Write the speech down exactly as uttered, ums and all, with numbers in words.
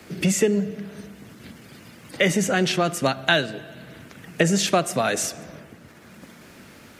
bisschen, es ist ein Schwarz-Weiß, also, es ist schwarz-weiß.